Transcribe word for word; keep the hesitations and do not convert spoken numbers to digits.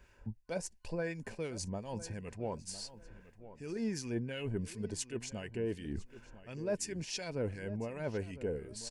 Best plainclothesman onto him at once. He'll easily know him from the description I gave you, and let him shadow him wherever he goes.